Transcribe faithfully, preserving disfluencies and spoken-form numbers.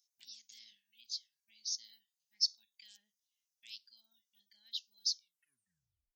Here the Ridge Racer mascot girl, Reiko Nagash, was introduced.